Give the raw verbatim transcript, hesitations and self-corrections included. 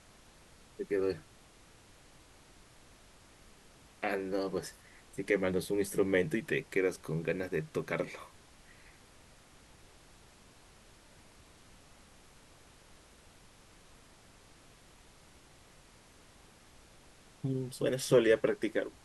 Se quedó. Ah, no, pues sí que mandas un instrumento y te quedas con ganas de tocarlo. Mm, Bueno, solía practicar.